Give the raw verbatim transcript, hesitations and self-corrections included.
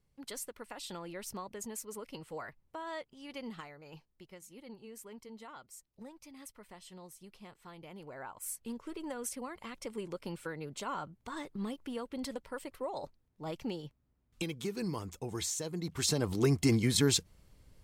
Just the professional your small business was looking for. But you didn't hire me because you didn't use LinkedIn Jobs. LinkedIn has professionals you can't find anywhere else, including those who aren't actively looking for a new job but might be open to the perfect role, like me. In a given month, over seventy percent of LinkedIn users